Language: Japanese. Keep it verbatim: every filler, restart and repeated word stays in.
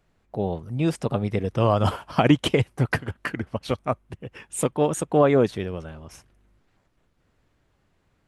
こう、ニュースとか見てると、あの、ハリケーンとかが来る場所なんで、そこ、そこは要注意でございます。